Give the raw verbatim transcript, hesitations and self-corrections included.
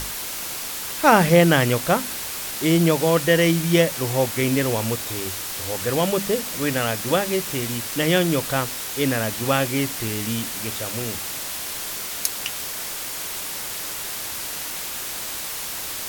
Haha hena nyoka inyogondereirie ruhonge-ini rwa muti. Ruhonge rwa muti rwina rangi wa gitiri na yo nyoka ina rangi wa gitiri gicamu.